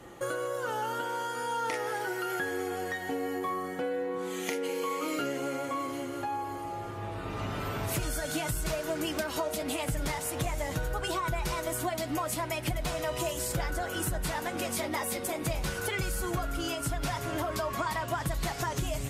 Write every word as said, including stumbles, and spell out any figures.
Feels like yesterday when we were holding hands and laughed together, but we had an endless way with more time. It could have been okay. 시간 더 있었다면 괜찮았을 텐데 들릴 수 없기에 창밖을 홀로 바라봐 답답하게